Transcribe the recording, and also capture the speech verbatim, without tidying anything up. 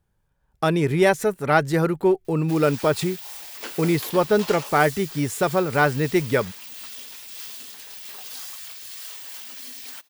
अनि रियासत राज्यहरूको उन्मूलनपछि उनी स्वतन्त्र पार्टीकी सफल राजनीतिज्ञ